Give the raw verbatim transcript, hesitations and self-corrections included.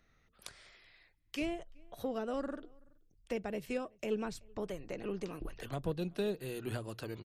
¿Qué jugador te pareció el más potente en el último encuentro? El más potente, eh, Luis Acosta. Me,